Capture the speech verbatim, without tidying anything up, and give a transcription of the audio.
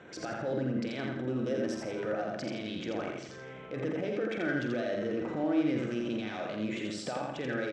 by holding damp blue litmus paper up to any joint. If the paper turns red, then chlorine is leaking out and you should stop generating